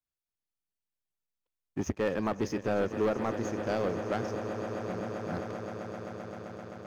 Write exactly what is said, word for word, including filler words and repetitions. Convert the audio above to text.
Dice que es más visitado, el lugar más visitado de Francia.